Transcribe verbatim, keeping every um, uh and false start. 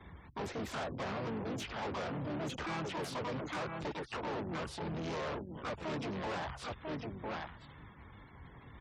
As he sat down and reached Calgon, he was conscious of an arctic coldness in the air, a frigid blast, a frigid blast.